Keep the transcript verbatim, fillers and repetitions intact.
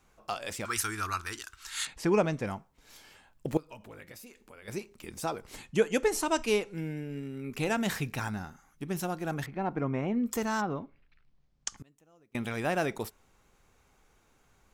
Si habéis oído hablar de ella. Seguramente no. O puede, o puede que sí, puede que sí, quién sabe. Yo, yo pensaba que, mmm, que era mexicana. Yo pensaba que era mexicana, pero me he enterado, me he enterado de que en realidad era de Costa